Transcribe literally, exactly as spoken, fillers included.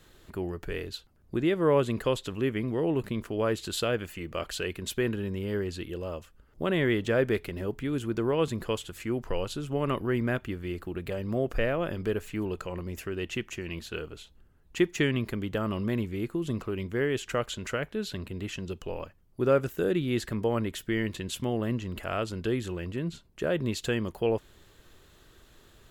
repairs. With the ever-rising cost of living, we're all looking for ways to save a few bucks so you can spend it in the areas that you love. One area J B E C can help you is with the rising cost of fuel prices, why not remap your vehicle to gain more power and better fuel economy through their chip tuning service. Chip tuning can be done on many vehicles, including various trucks and tractors, and conditions apply. With over thirty years combined experience in small engine cars and diesel engines, Jade and his team are qualified